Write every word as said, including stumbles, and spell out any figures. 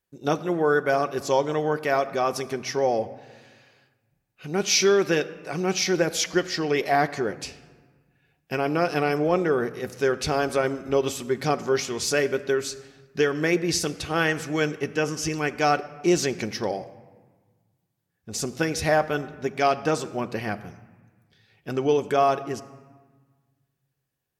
Nothing to worry about. It's all going to work out. God's in control. I'm not sure that I'm not sure that's scripturally accurate. And I'm not and I wonder if there are times, I know this would be controversial to say, but there's there may be some times when it doesn't seem like God is in control. And some things happen that God doesn't want to happen. And the will of God is